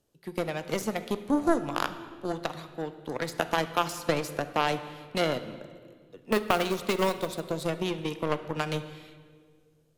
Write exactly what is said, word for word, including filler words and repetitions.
kykenevät ensinnäkin puhumaan puutarhakulttuurista tai kasveista. Tai ne, nyt mä olin justiin Lontoossa tosiaan viime viikonloppuna, niin